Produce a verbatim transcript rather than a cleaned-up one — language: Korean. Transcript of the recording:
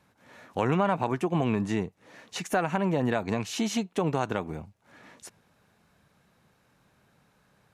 얼마나 밥을 조금 먹는지 식사를 하는 게 아니라 그냥 시식 정도 하더라고요.